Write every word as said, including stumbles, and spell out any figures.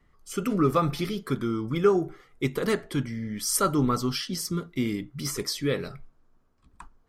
Ce double vampirique de Willow est adepte du sadomasochisme et bisexuel.